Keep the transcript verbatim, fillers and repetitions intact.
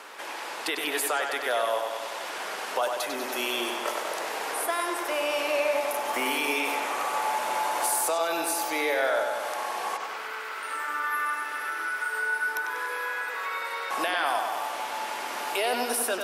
did he decide to go, but to the Sun Sphere. The Sun Sphere. Now, in The Simpsons,